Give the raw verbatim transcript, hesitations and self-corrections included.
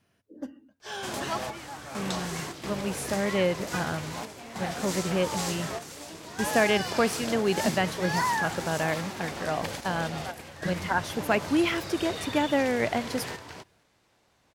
Yeah. When we started, um, when COVID hit and we we started, of course, you knew we'd eventually have to talk about our our girl. Um, when Tash was like, "We have to get together and just